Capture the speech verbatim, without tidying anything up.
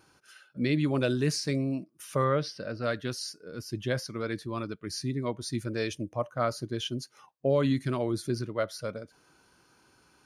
Maybe you want to listen first, as I just uh, suggested already, to one of the preceding Open Sea Foundation podcast editions, or you can always visit the website at